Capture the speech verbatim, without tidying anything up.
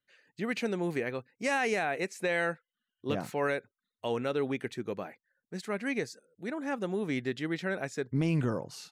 you return the movie? I go, yeah, yeah, it's there. Look yeah. for it. Oh, another week or two go by. Mister Rodriguez, we don't have the movie. Did you return it? I said, Mean Girls.